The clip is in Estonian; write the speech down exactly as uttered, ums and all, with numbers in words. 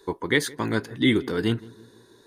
Euroopa keskpangad liigutavad